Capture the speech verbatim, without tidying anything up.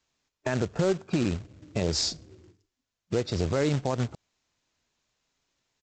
And the third key is, which is a very important